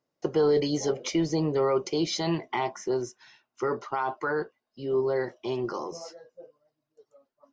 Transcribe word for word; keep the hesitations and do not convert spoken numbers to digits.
Possibilities of choosing the rotation axes for proper Euler angles.